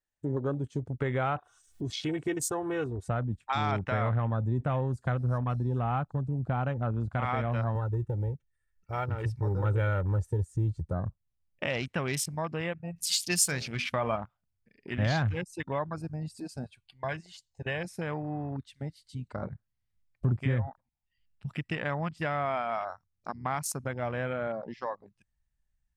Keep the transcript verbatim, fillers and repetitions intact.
jogando, tipo, pegar os times que eles são mesmo, sabe? Tipo, ah, tá. pegar o Real Madrid, tá os caras do Real Madrid lá contra um cara, às vezes o cara ah, pegar tá. o Real Madrid também. Ah, não, tipo, esse modo mas era Manchester City e tal. É, então, esse modo aí é menos estressante, vou te falar. Ele é? estressa igual, mas é menos estressante. O que mais estressa é o Ultimate Team, cara. Por quê? Porque, porque é onde a, a massa da galera joga.